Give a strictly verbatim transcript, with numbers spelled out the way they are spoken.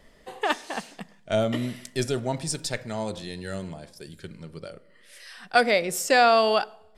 um, is there one piece of technology in your own life that you couldn't live without? Okay, so